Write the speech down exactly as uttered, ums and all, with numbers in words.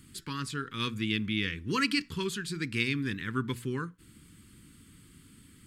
sponsor of the N B A. Want to get closer to the game than ever before?